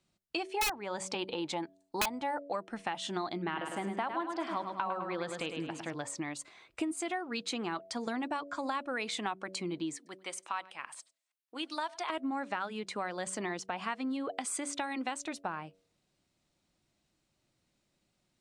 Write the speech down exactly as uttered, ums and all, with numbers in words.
If you're a real estate agent, lender, or professional in Madison that wants to help our real estate investor listeners, consider reaching out to learn about collaboration opportunities with this podcast. We'd love to add more value to our listeners by having you assist our investors by